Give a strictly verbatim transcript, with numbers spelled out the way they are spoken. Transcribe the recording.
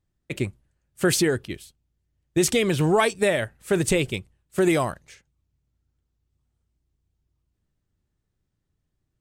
for Syracuse. This game is right there for the taking for the Orange.